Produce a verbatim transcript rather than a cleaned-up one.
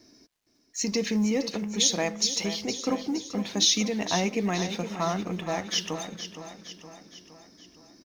Sie definiert und beschreibt Technikgruppen und verschiedene allgemeine Verfahren und Werkstoffe.